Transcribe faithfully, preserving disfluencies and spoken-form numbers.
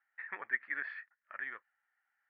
でもできるし、あるいは